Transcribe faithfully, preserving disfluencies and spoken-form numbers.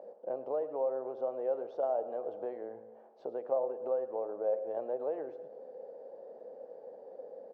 And Gladewater was on the other side, and it was bigger, so they called it Gladewater back then. They later